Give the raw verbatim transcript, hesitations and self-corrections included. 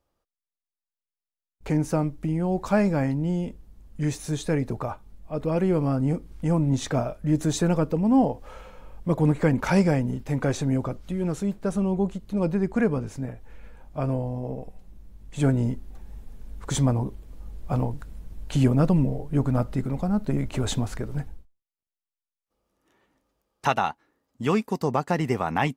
県産品を海外に輸出したりとか、あとあるいはまあ日本にしか流通してなかったものを、まあ、この機会に海外に展開してみようかっていうようなそういったその動きっていうのが出てくればですね、あの非常に福島のあの企業なども良くなっていくのかなという気はしますけどね。ただ良いことばかりではない